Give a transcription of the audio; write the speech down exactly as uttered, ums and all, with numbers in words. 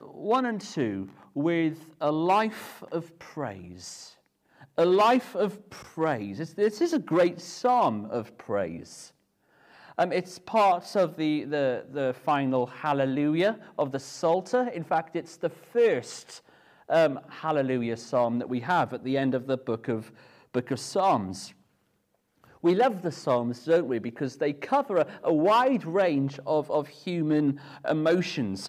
one and two with a life of praise. A life of praise. It's, this is a great psalm of praise. Um, it's part of the, the, the final hallelujah of the Psalter. In fact, it's the first um, hallelujah psalm that we have at the end of the book of, book of Psalms. We love the Psalms, don't we, because they cover a, a wide range of, of human emotions.